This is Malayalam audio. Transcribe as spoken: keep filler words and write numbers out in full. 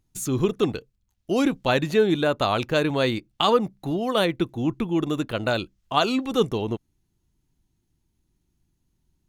സുഹൃത്തുണ്ട്, ഒരു പരിചയവും ഇല്ലാത്ത ആൾക്കാരുമായി അവൻ കൂളായിട്ട് കൂട്ടുകൂടുന്നത് കണ്ടാൽ അത്ഭുതം തോന്നും.